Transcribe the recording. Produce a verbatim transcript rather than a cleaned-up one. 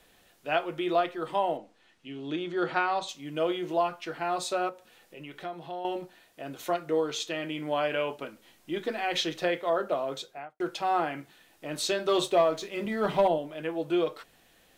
That would be like your home. You leave your house, you know you've locked your house up, and you come home and the front door is standing wide open. You can actually take our dogs after time and send those dogs into your home, and it will do a